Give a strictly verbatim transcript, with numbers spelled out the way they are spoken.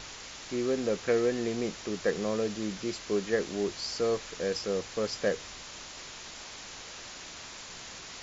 Given the current limit to technology, this project would serve as a first step.